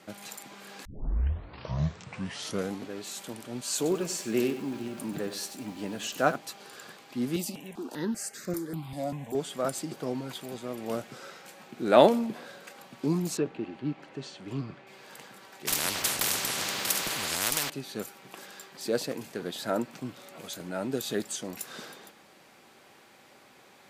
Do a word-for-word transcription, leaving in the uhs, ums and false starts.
sein lässt und uns so das Leben leben lässt in jener Stadt, die, wie sie eben einst von dem Herrn, was weiß ich damals, was er war, Laun, unser geliebtes Wien genannt. Im Rahmen dieser sehr, sehr interessanten Auseinandersetzung